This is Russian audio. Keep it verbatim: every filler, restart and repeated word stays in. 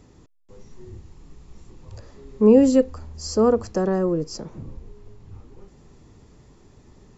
music сорок вторая улица